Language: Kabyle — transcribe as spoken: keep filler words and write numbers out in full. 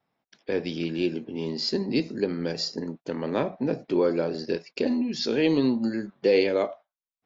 Ad yili lebni-nsen deg tlemmast n temnaḍt n At Dwala sdat kan n usɣim n ldayra.